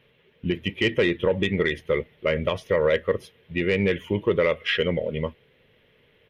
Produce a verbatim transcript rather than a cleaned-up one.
L'etichetta di Throbbing Gristle, la Industrial Records, divenne il fulcro della scena omonima.